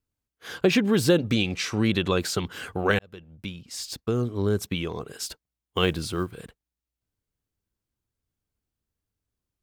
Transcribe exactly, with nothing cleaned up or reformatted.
I should resent being treated like some rabid beast, but let's be honest, I deserve it.